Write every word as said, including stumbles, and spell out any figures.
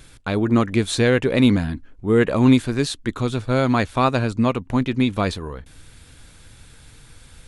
I would not give Sarah to any man, were it only for this, because of her my father has not appointed me viceroy.